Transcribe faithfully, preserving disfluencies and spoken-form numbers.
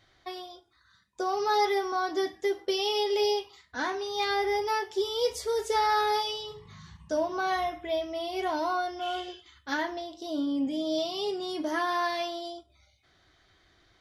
তোমার মদত পেলে আমি আর না কিছু চাই, তোমার প্রেমের অনল আমি কি দিয়ে নিভাই।